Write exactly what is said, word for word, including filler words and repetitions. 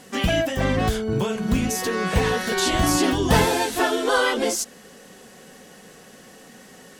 leaving, but we still have the chance to learn from our mistakes.